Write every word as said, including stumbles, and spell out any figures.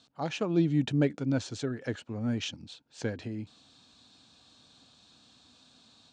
"I shall leave you to make the necessary explanations," said he.